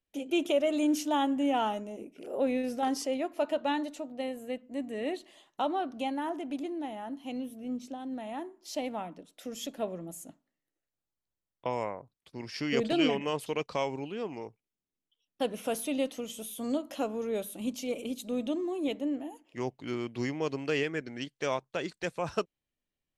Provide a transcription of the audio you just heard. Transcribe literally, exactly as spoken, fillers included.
Bir, bir kere linçlendi yani. O yüzden şey yok fakat bence çok lezzetlidir. Ama genelde bilinmeyen, henüz linçlenmeyen şey vardır. Turşu kavurması. Aa, turşu Duydun yapılıyor mu? ondan sonra kavruluyor mu? Tabii fasulye turşusunu kavuruyorsun. Hiç ye- hiç duydun mu? Yedin mi? Yok, e, duymadım da yemedim de ilk de hatta ilk defa